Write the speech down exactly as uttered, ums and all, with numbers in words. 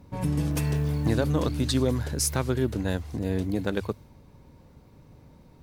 Niedawno odwiedziłem stawy rybne niedaleko